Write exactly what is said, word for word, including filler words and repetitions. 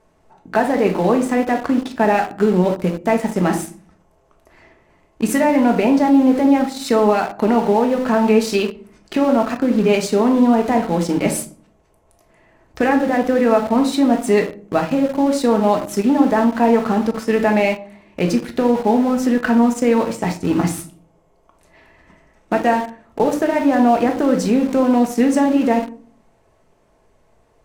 ガザで合意された区域から軍を撤退させます。イスラエルのベンジャミン・ネタニヤフ首相はこの合意を歓迎し、今日の閣議で承認を得たい方針です。トランプ大統領は今週末、和平交渉の次の段階を監督するため、エジプトを訪問する可能性を示唆しています。また、オーストラリアの野党自由党のスーザン・リー大